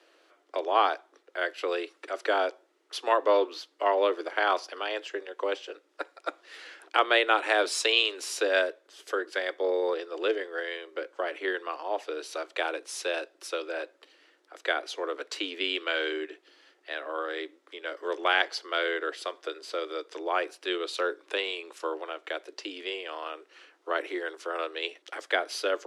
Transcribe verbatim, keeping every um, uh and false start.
A lot, actually. I've got smart bulbs all over the house. Am I answering your question? I may not have scenes set, for example, in the living room, but right here in my office, I've got it set so that I've got sort of a T V mode and or a, you know, relax mode or something so that the lights do a certain thing for when I've got the T V on right here in front of me. I've got several